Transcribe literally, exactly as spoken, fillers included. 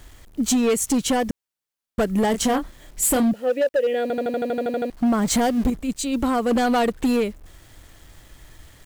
जीएसटीच्या बदलाच्या संभाव्य परिणाम माझ्यात भीतीची भावना वाढतीये.